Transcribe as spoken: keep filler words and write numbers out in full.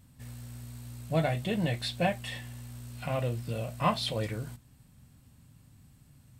What I didn't expect out of the oscillator